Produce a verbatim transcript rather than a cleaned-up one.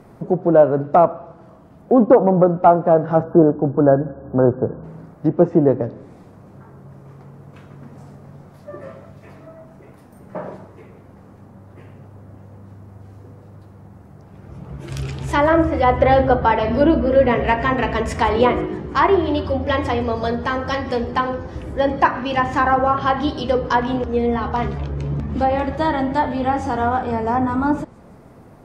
kumpulan rentap untuk membentangkan hasil kumpulan mereka. Dipersilakan. Salam sejahtera kepada guru-guru dan rakan-rakan sekalian. Hari ini kumpulan saya membentangkan tentang rentak Wira Sarawak Hagi Hidup Agi Nyelapan. Biodata rentak Wira Sarawak ialah nama